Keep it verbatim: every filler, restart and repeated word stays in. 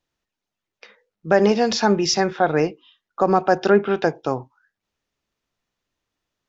Veneren sant Vicent Ferrer com a patró i protector.